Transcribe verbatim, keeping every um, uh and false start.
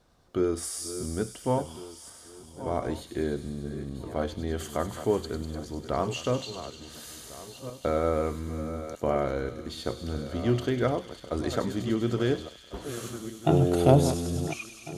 bis Mittwoch war ich in war ich Nähe Frankfurt in so Darmstadt, ähm, weil ich habe einen Videodreh gehabt. Also ich habe ein Video gedreht Ah, krass. und